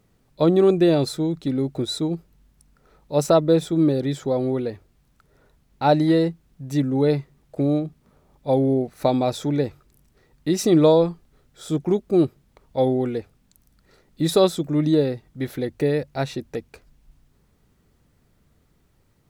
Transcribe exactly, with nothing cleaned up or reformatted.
Onyrondeyanso kilokunso osabeso merisuawole aliye dilue kun owufamasule isinlo sukrukun owole iso sukrulie bifleke architect